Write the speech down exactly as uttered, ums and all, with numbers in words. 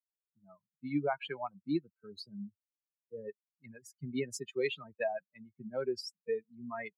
You know, do you actually want to be the person that, you know, can be in a situation like that, and you can notice that you might